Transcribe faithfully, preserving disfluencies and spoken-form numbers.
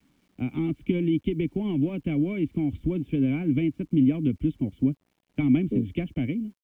en ce que les Québécois envoient à Ottawa et ce qu'on reçoit du fédéral, vingt-sept milliards de plus qu'on reçoit. Quand même, c'est oh. du cash pareil. Là.